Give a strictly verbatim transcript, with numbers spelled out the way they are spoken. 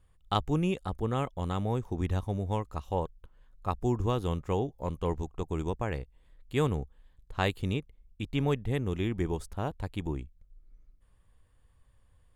আপুনি আপোনাৰ অনাময় সুবিধাসমূহৰ কাষত কাপোৰ ধোৱা যন্ত্ৰও অন্তৰ্ভুক্ত কৰিব পাৰে, কিয়নো ঠাইখিনিত ইতিমধ্যে নলীৰ ব্যৱস্থা থাকিবই।